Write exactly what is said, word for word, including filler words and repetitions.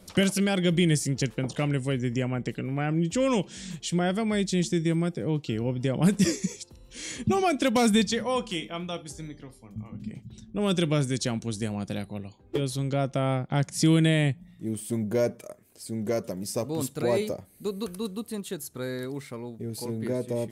Sper să meargă bine, sincer, pentru că am nevoie de diamante, că nu mai am niciunul. Și mai aveam aici niște diamante. Ok, opt diamante. Nu mă întrebați de ce. Ok, am dat peste microfon. Ok. Nu mă întrebați de ce am pus diamantele acolo. Eu sunt gata. Acțiune. Eu sunt gata. Sunt gata. Mi s-a pus poata. Du-ți încet spre ușa lui. Eu sunt gata.